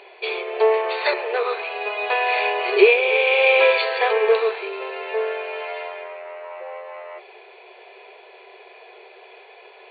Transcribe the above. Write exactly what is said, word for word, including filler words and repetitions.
со мной, лезь со мной.